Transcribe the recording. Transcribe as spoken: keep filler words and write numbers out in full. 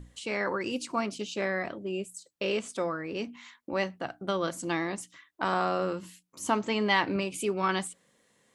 share, we're each going to share at least a story with the, the listeners of something that makes you want to